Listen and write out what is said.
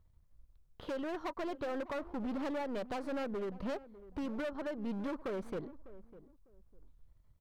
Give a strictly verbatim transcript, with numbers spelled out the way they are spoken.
খেলুৱৈসকলে তেওঁলোকৰ সুবিধা লোৱা নেতাজনৰ বিৰুদ্ধে তীব্ৰভাৱে বিদ্ৰোহ কৰিছিল।